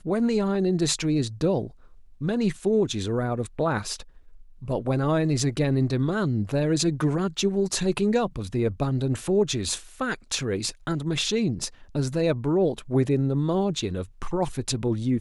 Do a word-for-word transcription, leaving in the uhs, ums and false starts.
When the iron industry is dull, many forges are out of blast, but when iron is again in demand, there is a gradual taking up of the abandoned forges, factories and machines as they are brought within the margin of profitable use.